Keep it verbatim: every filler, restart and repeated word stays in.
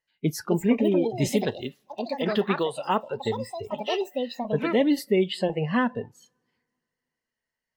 It's completely dissipative. Entropy goes up at every stage. But at every stage, something happens.